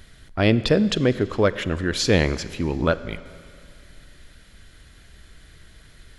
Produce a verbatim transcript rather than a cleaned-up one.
I intend to make a collection of your sayings if you will let me.